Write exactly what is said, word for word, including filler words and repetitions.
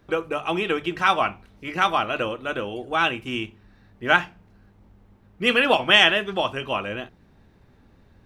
เดี๋ยวเดี๋ยวเอางี้เดี๋ยวไปกินข้าวก่อนกินข้าวก่อนแล้วเดี๋ยวแล้วเดี๋ยวว่างอีกทีดีปะนี่ไม่ได้บอกแม่นะไปบอกเธอก่อนเลยเนี่ย